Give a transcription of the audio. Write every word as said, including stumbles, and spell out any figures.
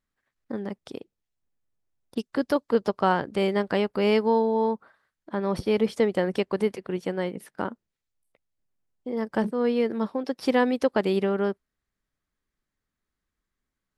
なんだっけ。TikTok とかでなんかよく英語をあの教える人みたいなの結構出てくるじゃないですか。で、なんかそういう、まあほんとチラ見とかでいろいろ